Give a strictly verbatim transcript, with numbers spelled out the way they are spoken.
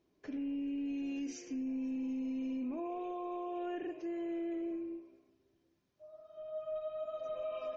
Christi morte,